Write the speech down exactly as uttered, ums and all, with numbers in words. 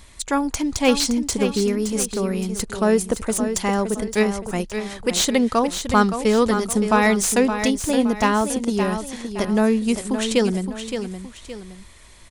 Strong temptation to the weary historian to close the present tale with an earthquake, which should engulf Plumfield and its environs so deeply in the bowels of the earth that no youthful Schliemann